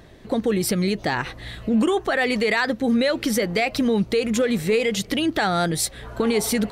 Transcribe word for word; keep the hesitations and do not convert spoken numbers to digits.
Com a Polícia Militar. O grupo era liderado por Melquisedeque Monteiro de Oliveira, de trinta anos, conhecido